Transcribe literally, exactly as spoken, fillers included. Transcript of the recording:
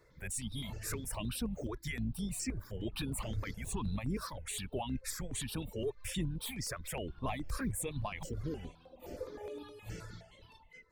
的记忆，收藏生活点滴幸福，珍藏每一寸美好时光，舒适生活，品质享受。来泰森买红木。